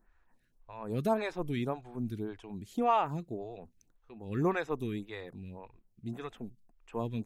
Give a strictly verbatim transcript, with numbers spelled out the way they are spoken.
어, 여당에서도 이런 부분들을 좀 희화하고 그 뭐 언론에서도 이게 뭐 민주노총 조합은